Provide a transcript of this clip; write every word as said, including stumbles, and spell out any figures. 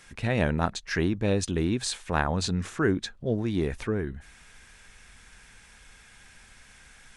The cacao nut tree bears leaves, flowers and fruit all the year through.